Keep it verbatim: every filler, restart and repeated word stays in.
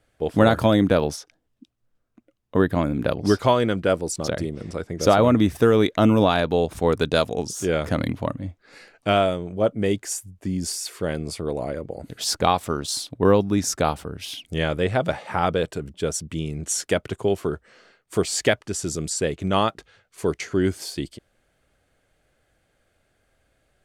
before. We're not calling them devils. Or are we calling them devils? We're calling them devils, not Sorry. demons. I think that's So I want to be thoroughly unreliable for the devils yeah. coming for me. Um, what makes these friends reliable? They're scoffers, worldly scoffers. Yeah, they have a habit of just being skeptical for, for skepticism's sake, not for truth seeking.